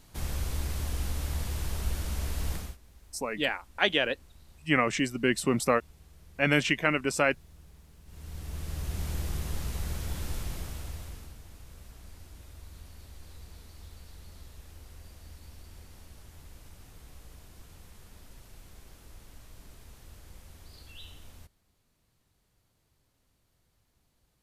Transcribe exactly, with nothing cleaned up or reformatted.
It's like, yeah, I get it. You know, she's the big swim star. And then she kind of decides.